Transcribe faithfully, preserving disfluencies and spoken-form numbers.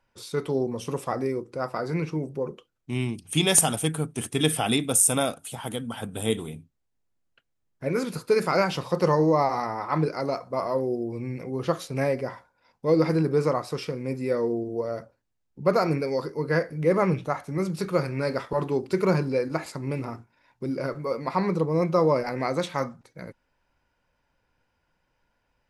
قصته مصروف عليه وبتاع، فعايزين نشوف برضه. امم في ناس على فكره بتختلف عليه، بس انا في حاجات بحبها له يعني. الناس بتختلف عليه عشان خاطر هو عامل قلق بقى و- وشخص ناجح، وهو الوحيد اللي بيظهر على السوشيال ميديا و- وبدأ من وجا- جايبها من تحت. الناس بتكره الناجح برضه، وبتكره اللي اللي أحسن منها. وال- محمد رمضان ده هو يعني ما أذاش حد يعني.